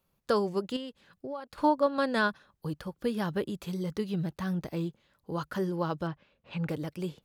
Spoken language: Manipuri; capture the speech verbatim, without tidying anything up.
ꯇꯧꯕꯒꯤ ꯋꯥꯊꯣꯛ ꯑꯃꯅ ꯑꯣꯏꯊꯣꯛꯄ ꯌꯥꯕ ꯏꯊꯤꯜ ꯑꯗꯨꯒꯤ ꯃꯇꯥꯡꯗ ꯑꯩ ꯋꯥꯈꯜ ꯋꯥꯕ ꯍꯦꯟꯒꯠꯂꯛꯂꯤ꯫